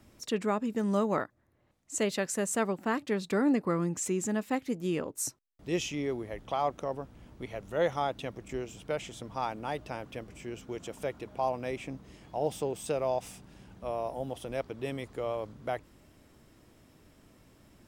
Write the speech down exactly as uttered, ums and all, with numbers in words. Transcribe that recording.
to drop even lower. Sachuk says several factors during the growing season affected yields. This year we had cloud cover, we had very high temperatures, especially some high nighttime temperatures, which affected pollination, also set off uh, almost an epidemic uh, back